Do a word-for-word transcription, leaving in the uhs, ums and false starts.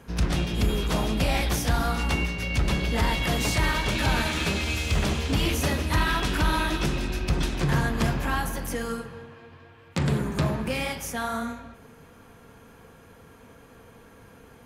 You gon' get some, like a shotgun. Needs an outcome. I'm your prostitute. You gon' get some.